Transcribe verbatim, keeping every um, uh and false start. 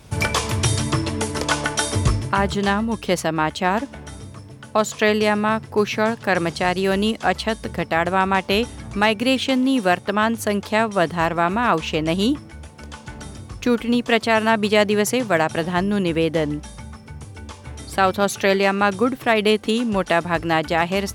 આજના મુખ્ય સમાચાર. ઓસ્ટ્રેલિયામાં કુશળ કર્મચારીઓની અછત ઘટાડવા માટે માઇગ્રેશનની વર્તમાન સંખ્યા વધારવામાં આવશે નહીં. ચૂંટણી પ્રચારના બીજા દિવસે વડાપ્રધાનનું નિવેદન. સાઉથ ઓસ્ટ્રેલિયામાં ગુડ ફ્રાઇડેથી મોટાભાગના જાહેર